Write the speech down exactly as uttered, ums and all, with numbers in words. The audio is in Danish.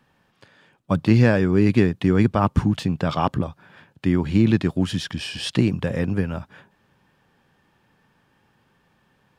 Og det her er jo ikke, det er jo ikke bare Putin, der rabler. Det er jo hele det russiske system, der anvender